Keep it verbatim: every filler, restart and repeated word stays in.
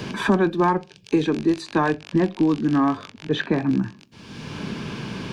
Foar it doarp is op dit stuit net goed genôch beskerme.